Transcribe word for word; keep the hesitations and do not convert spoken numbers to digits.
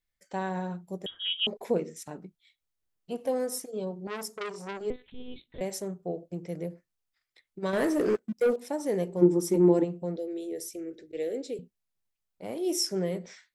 tá acontecendo coisa, sabe? Então, assim, algumas coisinhas que estressam um pouco, entendeu? Mas não tem o que fazer, né? Quando você mora em condomínio assim muito grande, é isso, né?